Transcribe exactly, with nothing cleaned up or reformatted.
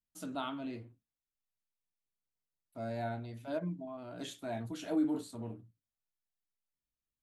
الممثل ده عمل ايه. فيعني فاهم، هو قشطه يعني، مفيهوش قوي بورصه برضه.